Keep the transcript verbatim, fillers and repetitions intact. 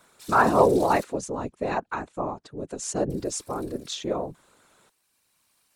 My whole life was like that, I thought, with a sudden despondent chill.